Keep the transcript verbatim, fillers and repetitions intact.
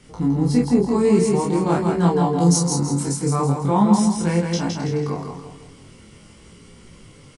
K muziku koju je izvodila i na londonskom festivalu Proms pre četiri godine.